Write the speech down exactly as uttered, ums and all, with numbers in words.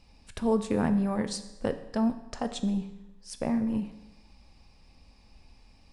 I've told you I'm yours, but don't touch me. Spare me.